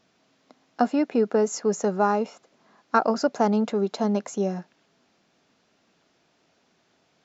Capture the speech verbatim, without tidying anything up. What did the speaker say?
a few pupils who survived are also planning to return next year